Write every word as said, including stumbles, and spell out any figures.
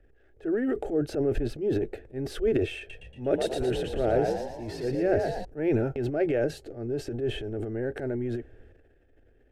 to re-record some of his music in Swedish. Much to their surprise, he said yes. Reine is my guest on this edition of Americana Music